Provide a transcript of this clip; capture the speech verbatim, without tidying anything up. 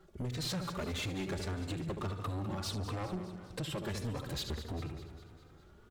مےٚ چھِ سخ پریشٲنی گژھان ییٚلہِ بہٕ کانٛہہ کٲم آسہٕ مۄکلاوُن تہٕ سۄ گژھِ نہٕ وقتس پٮ۪ٹھ پوٗرٕ۔